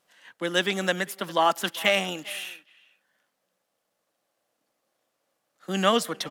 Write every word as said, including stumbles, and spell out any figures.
We're living in the midst of lots of change. Who knows what tomorrow